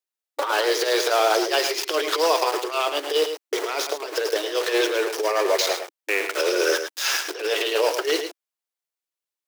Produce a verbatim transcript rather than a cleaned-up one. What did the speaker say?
Es, es, ya es histórico, afortunadamente, y más como entretenido que es ver jugar al Barça. Sí. Eh, desde que llegó Flick,